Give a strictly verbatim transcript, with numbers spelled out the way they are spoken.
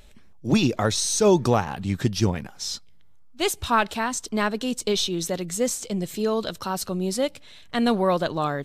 We are so glad you could join us. This podcast navigates issues that exist in the field of classical music and the world at large.